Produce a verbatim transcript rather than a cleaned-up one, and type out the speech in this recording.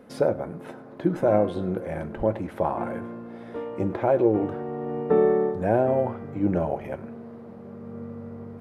seventh, two thousand twenty-five, entitled Now You Know Him.